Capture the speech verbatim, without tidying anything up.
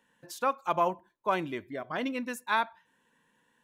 Let's talk about CoinLive. We are mining in this app.